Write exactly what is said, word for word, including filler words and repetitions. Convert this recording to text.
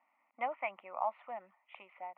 "No, thank you, I'll swim," she said.